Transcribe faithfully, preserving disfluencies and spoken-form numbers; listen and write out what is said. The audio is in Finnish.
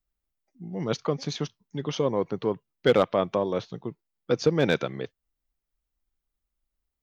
mun mielestä kans siis just niin kuin sanoit, niin tuolla peräpään talleista, niin kuin, et sä menetä mitään.